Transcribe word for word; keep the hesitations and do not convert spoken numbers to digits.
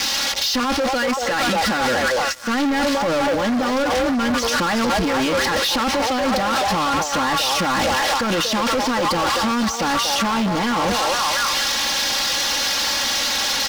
Shopify's got you covered. Sign up for a one dollar per month trial period at shopify.com slash try. Go to shopify.com slash try now